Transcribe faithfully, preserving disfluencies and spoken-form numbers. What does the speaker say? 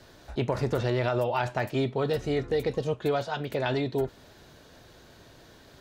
Y por cierto, si has llegado hasta aquí, puedes decirte que te suscribas a mi canal de YouTube.